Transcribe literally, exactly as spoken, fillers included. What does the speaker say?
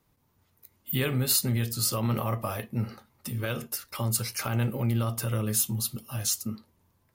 Hier müssen wir zusammenarbeiten, die Welt kann sich keinen Unilateralismus leisten.